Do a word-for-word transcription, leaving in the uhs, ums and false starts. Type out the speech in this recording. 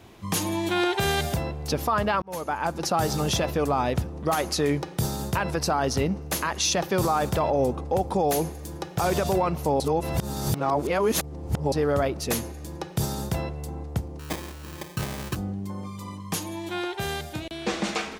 To find out more about advertising on Sheffield Live, write to advertising at sheffield live dot org or call oh one one four no zero eight two.